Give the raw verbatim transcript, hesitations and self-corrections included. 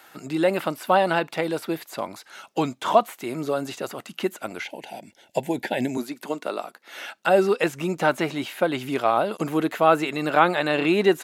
Die Länge von zweieinhalb Taylor Swift-Songs. Und trotzdem sollen sich das auch die Kids angeschaut haben, obwohl keine Musik drunter lag. Also es ging tatsächlich völlig viral und wurde quasi in den Rang einer Rede